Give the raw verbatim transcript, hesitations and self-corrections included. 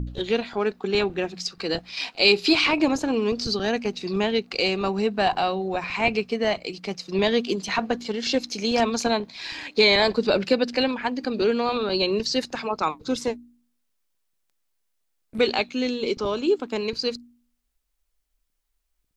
غير حوار الكلية والجرافيكس وكده. آه، في حاجة مثلا من وانت صغيرة كانت في دماغك، آه، موهبة أو حاجة كده كانت في دماغك انت حابة تكارير شيفت ليها مثلا؟ يعني أنا كنت قبل كده بتكلم مع حد كان بيقول إن هو يعني نفسه يفتح مطعم، دكتور سامي بالأكل الإيطالي، فكان نفسه يفتح